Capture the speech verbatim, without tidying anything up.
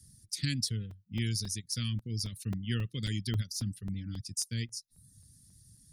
tend to use as examples are from Europe, although you do have some from the United States.